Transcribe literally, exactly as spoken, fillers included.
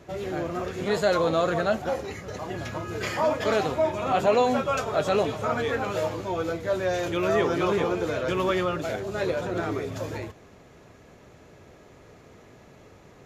Ingresa el gobernador regional. Correcto. Al salón, al salón. No, el alcalde. Yo lo llevo, yo lo llevo. Yo lo voy a llevar ahorita. Una elevación nada más.